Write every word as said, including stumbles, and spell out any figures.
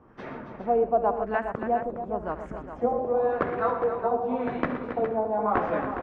Wojewoda Podlaski Jakub Brzozowski. Ciągle na, na dzień spełniania marzeń.